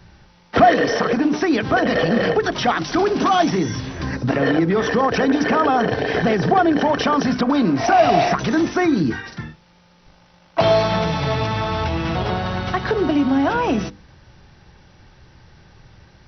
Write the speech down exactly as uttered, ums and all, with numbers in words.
Well, suck it and see at Burger King with a chance to win prizes. But only if your straw changes colour. There's one in four chances to win, so suck it and see. I couldn't believe my eyes.